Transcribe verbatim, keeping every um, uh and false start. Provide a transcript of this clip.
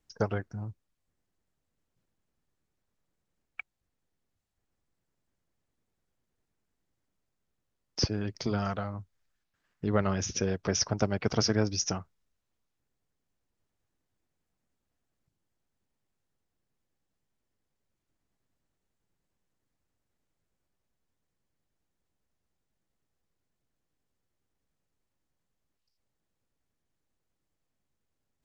Correcto. Sí, claro. Y bueno, este, pues cuéntame, ¿qué otra serie has visto?